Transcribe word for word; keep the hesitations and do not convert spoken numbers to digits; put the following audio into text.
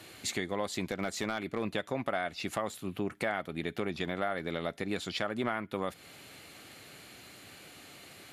I colossi internazionali pronti a comprarci. Fausto Turcato, direttore generale della Latteria Sociale di Mantova.